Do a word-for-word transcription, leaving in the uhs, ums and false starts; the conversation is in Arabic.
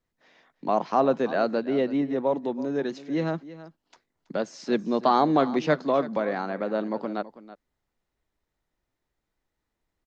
مرحلة الإعدادية دي دي برضه بندرس فيها، بس بنتعمق بشكل أكبر. يعني بدل ما كنا